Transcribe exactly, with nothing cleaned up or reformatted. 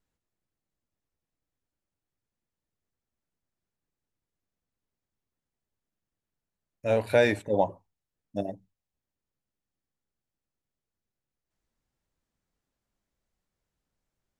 أه خايف طبعا. أه.